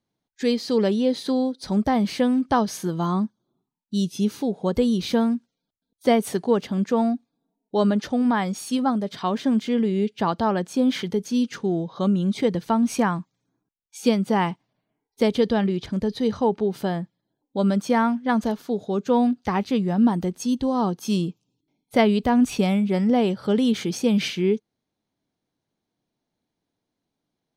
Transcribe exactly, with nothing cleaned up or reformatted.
追溯了耶稣从诞生到死亡以及复活的一生。在此过程中，我们充满希望的朝圣之旅找到了坚实的基础和明确的方向。现在，在这段旅程的最后部分，我们将让在复活中达至圆满的基督奥迹，在于当前人类和历史现实